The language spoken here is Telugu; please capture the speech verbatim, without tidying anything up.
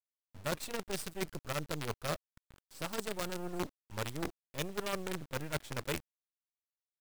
దక్షిణ పెసిఫిక్ ప్రాంతం యొక్క సహజ వనరులు మరియు ఎన్విరాన్మెంట్ పరిరక్షణపై